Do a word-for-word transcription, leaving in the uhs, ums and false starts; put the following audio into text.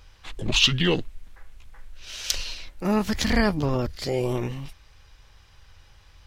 В курсе дел. Опыт работы.